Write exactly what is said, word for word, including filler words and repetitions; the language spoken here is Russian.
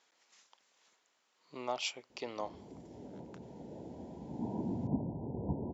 наше кино